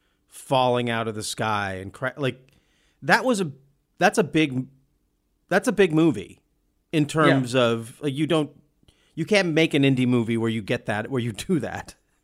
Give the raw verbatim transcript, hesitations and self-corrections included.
falling out of the sky and cra- like that was a that's a big that's a big movie in terms yeah. of like you don't you can't make an indie movie where you get that where you do that.